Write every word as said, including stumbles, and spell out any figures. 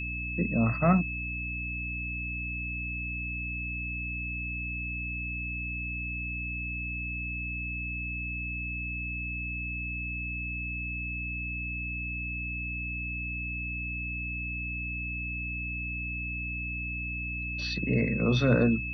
Sí, ajá. Sí, o sea, el